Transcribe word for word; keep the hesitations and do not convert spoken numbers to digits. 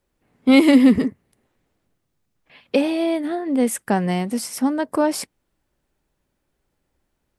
えー、なんですかね。私そんな詳し